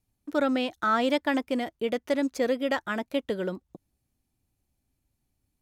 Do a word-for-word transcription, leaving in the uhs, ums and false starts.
പുറമെ ആയിരക്കണക്കിന് ഇടത്തരം ചെറുകിട അണക്കെട്ടുകളും